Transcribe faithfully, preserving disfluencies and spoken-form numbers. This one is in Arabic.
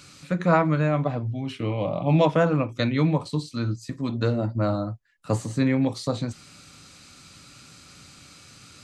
فكرة أعمل إيه؟ أنا ما بحبوش. هم فعلا كان يوم مخصوص للسي فود ده، إحنا خصصين يوم مخصوص عشان